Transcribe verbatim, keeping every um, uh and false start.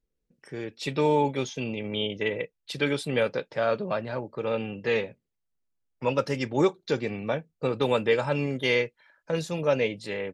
그 지도 교수님이 이제 지도 교수님이랑 대- 대화도 많이 하고 그러는데 뭔가 되게 모욕적인 말? 그동안 내가 한 게 한순간에 이제